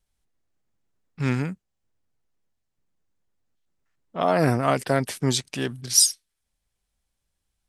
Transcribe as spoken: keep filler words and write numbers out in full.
Hı hı. Aynen alternatif müzik diyebiliriz.